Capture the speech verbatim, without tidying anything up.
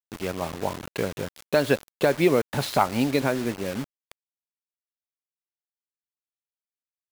间吧，忘了。对对，但是在 Bieber 他嗓音跟他这个人